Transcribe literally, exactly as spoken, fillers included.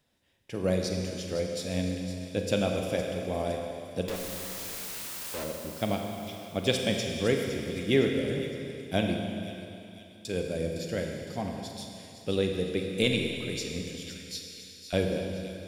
to raise interest rates, and that's another factor why the will come up. I just mentioned briefly that a year ago, only a survey of Australian economists believed there'd be any increase in interest rates over